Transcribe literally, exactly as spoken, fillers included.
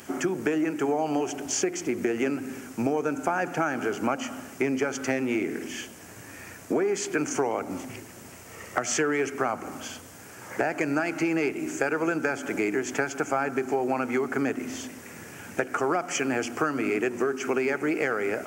two billion to almost sixty billion, more than five times as much in just ten years. Waste and fraud are serious problems. Back in nineteen eighty, federal investigators testified before one of your committees that corruption has permeated virtually every area